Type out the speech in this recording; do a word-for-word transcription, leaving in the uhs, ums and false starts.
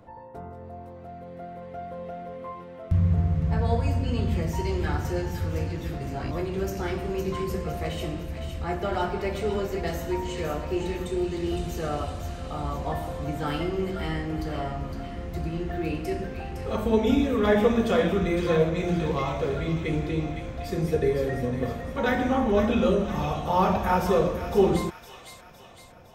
I've always been interested in matters related to design. When it was time for me to choose a profession, I thought architecture was the best which uh, catered to the needs uh, uh, of design and uh, to being creative. Uh, for me, right from the childhood days, I've been into art. I've been painting since the day I remember. But I did not want to learn uh, art as a course.